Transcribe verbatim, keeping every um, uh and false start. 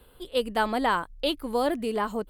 एकदा मला एक वर दिला होता.